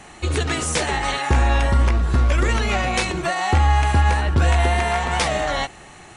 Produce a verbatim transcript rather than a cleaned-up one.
To be sad.